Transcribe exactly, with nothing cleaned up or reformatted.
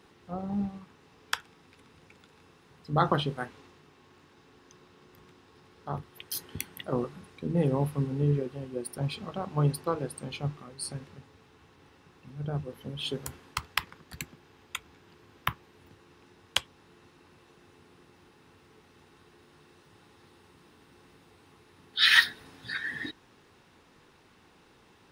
Uh, tobacco ṣe fine. Ah, oh, kìíní ìwọ̀n fún mi ní ìrọ̀jẹ́ extension. Ọ̀dà mo install extension kan recently. Ọ̀dà bó fi ń ṣe báyìí.